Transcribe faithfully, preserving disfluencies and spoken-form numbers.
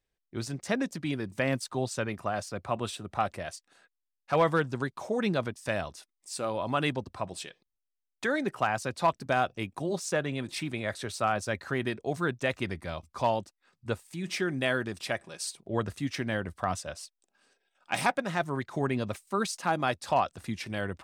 It was intended to be an advanced goal-setting class that I published to the podcast. However, the recording of it failed, so I'm unable to publish it. During the class, I talked about a goal-setting and achieving exercise I created over a decade ago called the Future Narrative Checklist, or the Future Narrative Process. I happen to have a recording of the first time I taught the Future Narrative